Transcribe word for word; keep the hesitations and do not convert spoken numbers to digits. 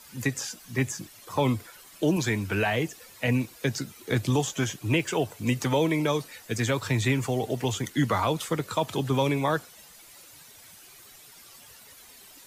dit, dit gewoon onzinbeleid. En het, het lost dus niks op. Niet de woningnood. Het is ook geen zinvolle oplossing überhaupt voor de krapte op de woningmarkt.